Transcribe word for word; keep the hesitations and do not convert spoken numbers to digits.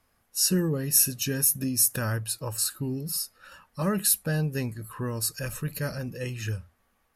Surveys suggest these types of schools are expanding across Africa and Asia.